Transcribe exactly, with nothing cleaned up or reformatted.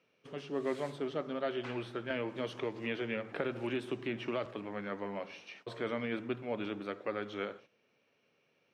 Właściwe godzące w żadnym razie nie uzasadniają wniosku o wymierzenie kary dwudziestu pięciu lat pozbawienia wolności. Oskarżony jest zbyt młody, żeby zakładać, że